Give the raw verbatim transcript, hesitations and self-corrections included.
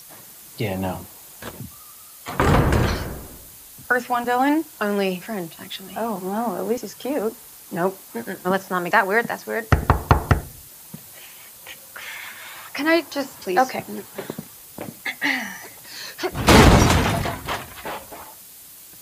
Yeah, no. Earth One Dylan? Only friend, actually. Oh, well, at least he's cute. Nope. Mm-mm. Well, let's not make that weird. That's weird. Can I just, please? Okay.